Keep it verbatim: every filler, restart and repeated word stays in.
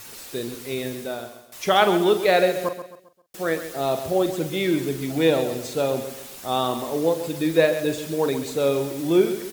and, and uh, try to look at it from different uh, points of view, if you will. And so um, I want to do that this morning. So Luke